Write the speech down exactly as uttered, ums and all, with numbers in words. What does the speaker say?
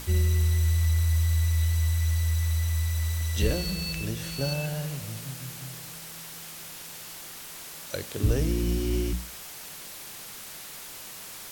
Gently flying like a lake